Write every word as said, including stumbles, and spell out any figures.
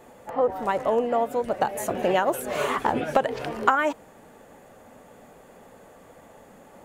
Quote from my own novel, but that's something else. Um, but I